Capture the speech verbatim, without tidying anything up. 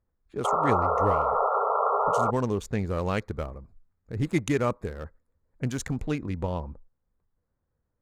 just really dry, which is one of those things I liked about him. He could get up there and just completely bomb.